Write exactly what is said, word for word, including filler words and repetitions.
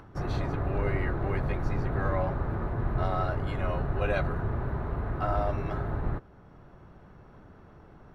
Since she's a boy, your boy thinks he's a girl, uh, you know, whatever. Um,